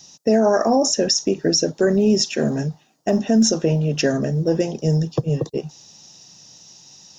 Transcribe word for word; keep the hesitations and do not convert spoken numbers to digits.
There are also speakers of Bernese German and Pennsylvania German living in the community.